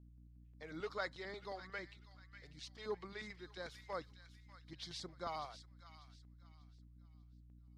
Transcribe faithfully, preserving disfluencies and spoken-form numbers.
and it look like you ain't gonna make it, and you still believe that that's for you, get you some God.